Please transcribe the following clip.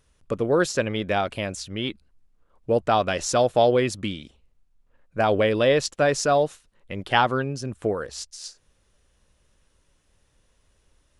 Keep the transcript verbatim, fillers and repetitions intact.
But the worst enemy thou canst meet, wilt thou thyself always be. Thou waylayest thyself in caverns and forests.